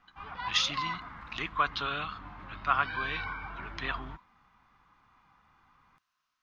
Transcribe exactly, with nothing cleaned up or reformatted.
le Chili, l'Équateur, le Paraguay, le Pérou.